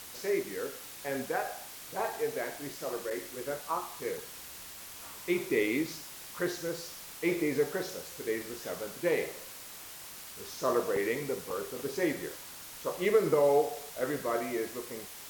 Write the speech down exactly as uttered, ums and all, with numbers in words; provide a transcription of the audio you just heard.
Savior, and that, that event we celebrate with an octave. Eight days, Christmas, eight days of Christmas. Today's the seventh day. We're celebrating the birth of the Savior. So even though everybody is looking